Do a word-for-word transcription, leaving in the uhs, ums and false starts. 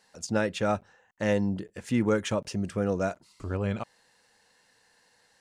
its nature, and a few workshops in between all that. Brilliant.